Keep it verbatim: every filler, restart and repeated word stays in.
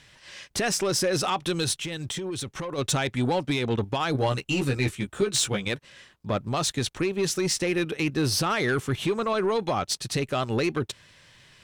Tesla says Optimus Gen two is a prototype. You won't be able to buy one even if you could swing it. But Musk has previously stated a desire for humanoid robots to take on labor.